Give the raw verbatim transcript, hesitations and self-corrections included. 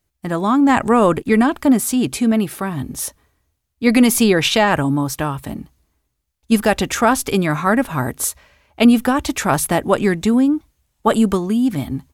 And along that road, you're not going to see too many friends. You're going to see your shadow most often. You've got to trust in your heart of hearts, and you've got to trust that what you're doing, what you believe in,